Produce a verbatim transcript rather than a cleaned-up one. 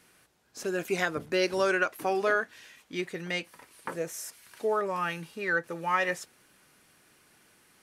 so that if you have a big loaded up folder, you can make this score line here at the widest